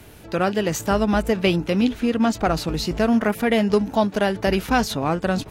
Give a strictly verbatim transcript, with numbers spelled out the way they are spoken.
Electoral del Estado más de veinte mil firmas para solicitar un referéndum contra el tarifazo al transporte.